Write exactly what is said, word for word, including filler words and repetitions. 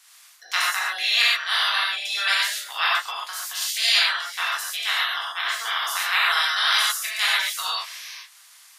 das Erleben, ne, oder die Menschen vor Ort auch das Verstehen. Und ich glaube, das geht ja dann auch manchmal auseinander. Ne? Also es gibt ja nicht so